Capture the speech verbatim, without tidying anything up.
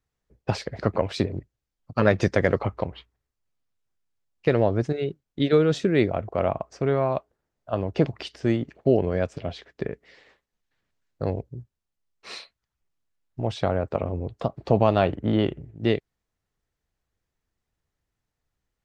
確かに書くかもしれんね。書かないって言ったけど書くかもしれん。けどまあ別にいろいろ種類があるから、それは、あの、結構きつい方のやつらしくて、うん、もしあれやったらもうた飛ばない家で